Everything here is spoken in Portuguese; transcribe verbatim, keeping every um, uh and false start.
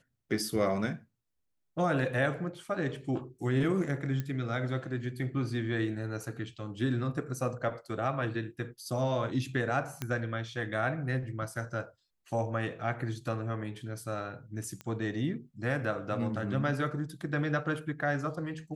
pessoal, né? Olha, é como eu te falei, tipo, o eu acredito em milagres, eu acredito inclusive aí, né, nessa questão de ele não ter precisado capturar, mas de ele ter só esperado esses animais chegarem, né, de uma certa forma aí, acreditando realmente nessa, nesse poderio, né, da, da vontade de Deus, Uhum. mas eu acredito que também dá para explicar exatamente